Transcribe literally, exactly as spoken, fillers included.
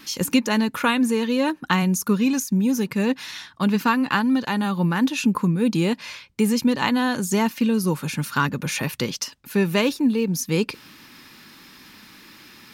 Es gibt eine Crime-Serie, ein skurriles Musical und wir fangen an mit einer romantischen Komödie, die sich mit einer sehr philosophischen Frage beschäftigt. Für welchen Lebensweg